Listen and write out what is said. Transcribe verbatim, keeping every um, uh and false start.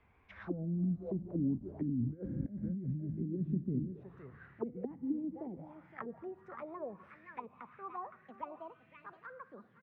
Strong support in Best S D Gs initiative. With that being said, I'm pleased to announce that approval is granted for the embassy